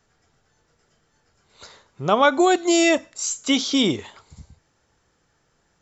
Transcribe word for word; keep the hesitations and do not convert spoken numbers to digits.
новогодние стихи